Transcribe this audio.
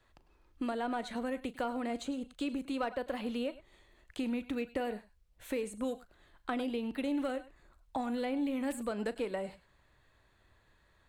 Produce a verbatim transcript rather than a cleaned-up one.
मला माझ्यावर टीका होण्याची इतकी भीती वाटत राहिलीये की मी ट्विटर, फेसबुक आणि लिंक्डइनवर ऑनलाईन लिहिणंच बंद केलंय.